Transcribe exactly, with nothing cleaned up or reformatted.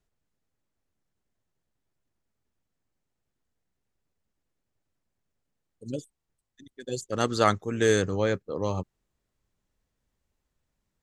الناس كده يا اسطى نبذة عن كل رواية بتقراها.